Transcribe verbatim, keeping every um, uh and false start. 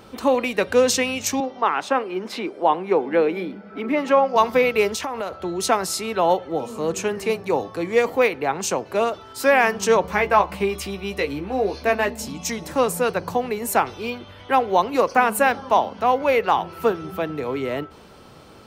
透力的歌声一出，马上引起网友热议。影片中，王菲连唱了《独上西楼》《我和春天有个约会》两首歌，虽然只有拍到 K T V 的一幕，但那极具特色的空灵嗓音，让网友大赞宝刀未老，纷纷留言。